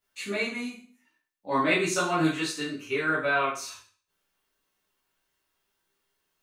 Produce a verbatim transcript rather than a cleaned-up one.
maybe? Or maybe someone who just didn't care about